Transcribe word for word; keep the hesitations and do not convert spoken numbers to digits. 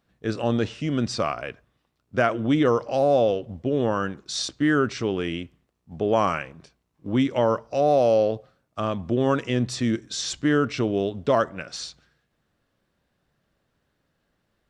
is on the human side, that we are all born spiritually blind. We are all uh, born into spiritual darkness.